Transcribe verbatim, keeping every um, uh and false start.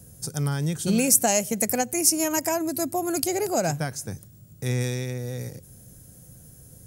Να ανοίξουμε... Λίστα έχετε κρατήσει για να κάνουμε το επόμενο και γρήγορα? Κοιτάξτε. Ε...